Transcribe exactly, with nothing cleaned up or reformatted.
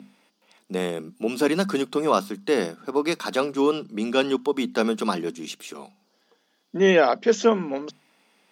네, 몸살이나 근육통이 왔을 때 회복에 가장 좋은 민간요법이 있다면 좀 알려주십시오. 네, 앞에서 몸